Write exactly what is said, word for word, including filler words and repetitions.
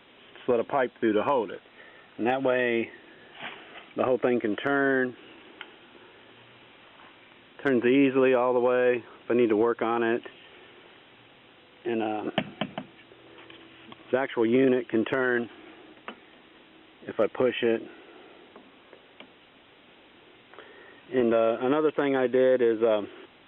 slid a pipe through to hold it. And that way the whole thing can turn. Turns easily all the way if I need to work on it. And uh, the actual unit can turn if I push it. And uh, another thing I did is uh,